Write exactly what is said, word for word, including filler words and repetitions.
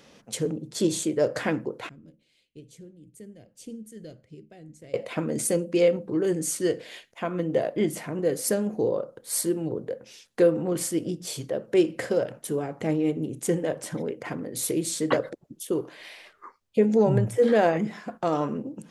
求你继续的看顾他们，也求你真的亲自的陪伴在他们身边，不论是他们的日常的生活，师母的跟牧师一起的备课，主啊，但愿你真的成为他们随时的帮助。天父，我们真的嗯